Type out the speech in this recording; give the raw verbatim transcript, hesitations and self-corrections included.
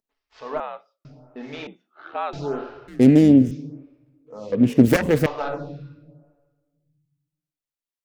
For us, it means chazur. It means uh,